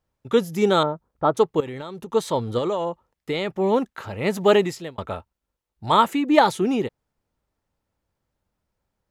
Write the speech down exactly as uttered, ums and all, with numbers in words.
उदकाच दिना ताचो परिणाम तुका समजलो तें पळोवन खरेंच बरें दिसलें म्हाका. माफी बी आसूं दी रे.